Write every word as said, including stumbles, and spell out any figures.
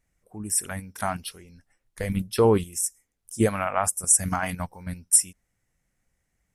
Kulis la intranĉojn, kaj mi ĝojis, kiam la lasta semajno komenciĝis.